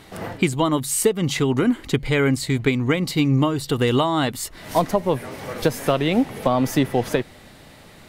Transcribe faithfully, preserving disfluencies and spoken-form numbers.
He's one of seven children to parents who've been renting most of their lives. On top of just studying pharmacy for, say,